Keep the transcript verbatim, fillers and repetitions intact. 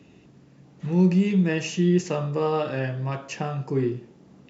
Mugi Meshi Sambar and Makchang Gui